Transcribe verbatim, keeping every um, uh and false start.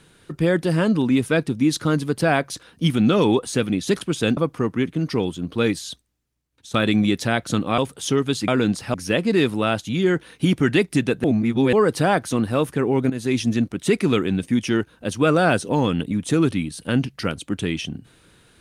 prepared to handle the effect of these kinds of attacks, even though seventy-six percent have appropriate controls in place. Citing the attacks on Health Service Ireland's health executive last year, he predicted that there will be more attacks on healthcare organisations in particular in the future, as well as on utilities and transportation.